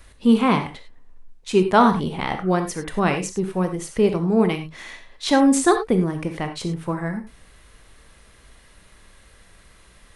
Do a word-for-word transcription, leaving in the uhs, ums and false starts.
He had, she thought he had once or twice before this fatal morning, shown something like affection for her.